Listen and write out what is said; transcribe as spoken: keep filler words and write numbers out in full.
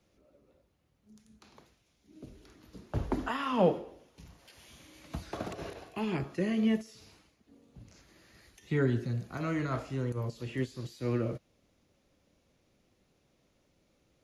Ow! Oh, dang it. Here, Ethan. I know you're not feeling well, so here's some soda.